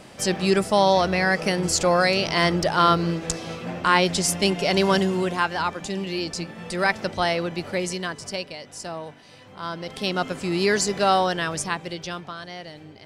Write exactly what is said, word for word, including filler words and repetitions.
It's a beautiful American story, and um, I just think anyone who would have the opportunity to direct the play would be crazy not to take it. So um, it came up a few years ago, and I was happy to jump on it. And,